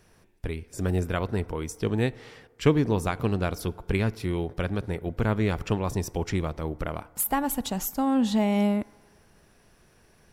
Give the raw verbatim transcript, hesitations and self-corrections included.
Pri zmene zdravotnej poisťovne, čo viedlo zákonodarcu k prijatiu predmetnej úpravy a v čom vlastne spočíva tá úprava? Stáva sa často, že